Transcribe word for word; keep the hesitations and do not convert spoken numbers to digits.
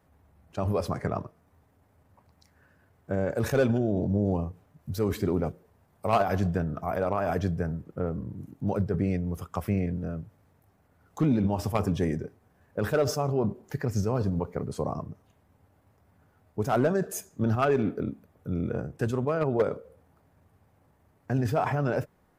عشان المفروض اسمع كلامه. آه الخلل مو مو بزوجتي الاولى، رائعه جدا، عائله رائعه جدا، مؤدبين مثقفين، كل المواصفات الجيده. الخلل صار هو فكره الزواج المبكر بصوره عامه. وتعلمت من هذه التجربه هو النساء احيانا